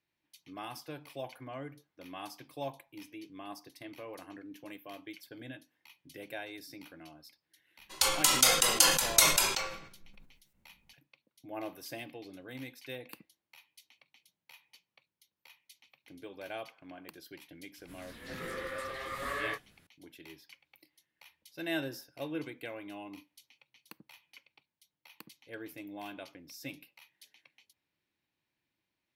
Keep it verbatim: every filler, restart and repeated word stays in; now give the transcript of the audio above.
Master clock mode. The master clock is the master tempo at one hundred twenty-five beats per minute. Deck A is synchronized. I can now go one of the samples in the remix deck. I can build that up. I might need to switch to mixer mode, which it is. So now there's a little bit going on. Everything lined up in sync.